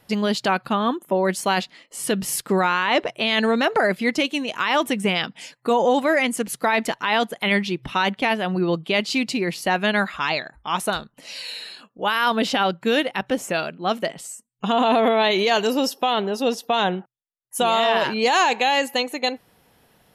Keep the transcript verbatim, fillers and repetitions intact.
english.com forward slash subscribe. And remember, if you're taking the I E L T S exam, go over and subscribe to I E L T S Energy Podcast, and we will get you to your seven or higher. Awesome. Wow, Michelle, good episode. Love this. All right. Yeah, this was fun. This was fun. So yeah, yeah guys, thanks again